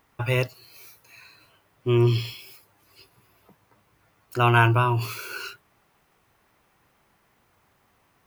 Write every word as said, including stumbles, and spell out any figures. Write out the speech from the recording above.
เพชร อืม รอนานเปล่า?